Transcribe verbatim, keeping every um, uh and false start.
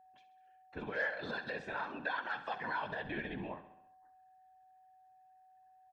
Because we're, listen, I'm, I'm not fucking around with that dude anymore.